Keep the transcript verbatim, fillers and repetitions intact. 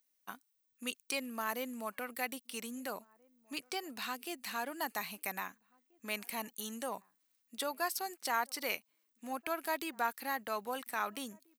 ᱢᱤᱫᱴᱮᱱ ᱢᱟᱨᱮᱱ ᱢᱚᱴᱚᱨ ᱜᱟᱹᱰᱤ ᱠᱤᱨᱤᱧ ᱫᱚ ᱢᱤᱫᱴᱮᱱ ᱵᱷᱟᱜᱮ ᱫᱷᱟᱨᱚᱱᱟ ᱛᱟᱦᱮᱸ ᱠᱟᱱᱟ, ᱢᱮᱱᱠᱷᱟᱱ ᱤᱧ ᱫᱚ ᱡᱳᱜᱟᱥᱚᱱ ᱪᱟᱨᱡ ᱨᱮ ᱢᱚᱴᱚᱨ ᱜᱟᱹᱰᱤ ᱵᱟᱠᱷᱨᱟ ᱰᱚᱵᱚᱞ ᱠᱟᱹᱣᱰᱤᱧ